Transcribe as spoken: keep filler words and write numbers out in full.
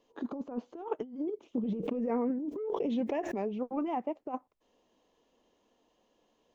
que quand ça sort, limite, il faut que j'ai posé un jour et je passe ma journée à faire ça.